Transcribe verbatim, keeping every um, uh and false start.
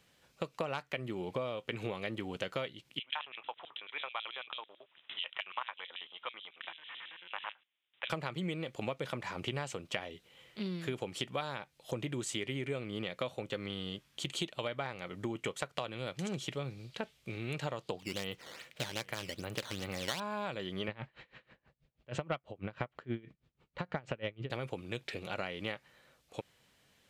ก็ก็รักกันอยู่ก็เป็นห่วงกันอยู่แต่ก็อีกอีกด้านนึงพอพูดถึงเรื่องบางเรื่องก็เกลียดกันมากเลยอะไรอย่างนี้ก็มีเหมือนกันนะฮะแต่คำถามพี่มิ้นเนี่ยผมว่าเป็นคำถามที่น่าสนใจคือผมคิดว่าคนที่ดูซีรีส์เรื่องนี้เนี่ยก็คงจะมีคิดๆเอาไว้บ้างอ่ะแบบดูจบสักตอนนึงแบบคิดว่าถ้าถ้าเราตกอยู่ในสถานการณ์แบบนั้นจะทำยังไงวะอะไรอย่างนี้นะฮะแต่สำหรับผมนะครับคือถ้าการแสดงนี้จะทำให้ผมนึกถึงอะไรเนี่ยผม